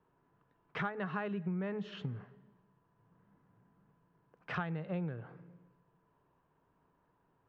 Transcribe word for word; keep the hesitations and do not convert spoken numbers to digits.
keine heiligen Menschen, keine Engel.